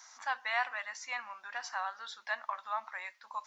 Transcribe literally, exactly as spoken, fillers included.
Hizkuntza behar berezien mundura zabaldu zuten orduan proiektuko kideek.